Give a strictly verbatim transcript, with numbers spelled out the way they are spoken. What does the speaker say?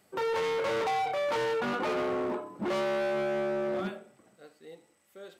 Right, that's the first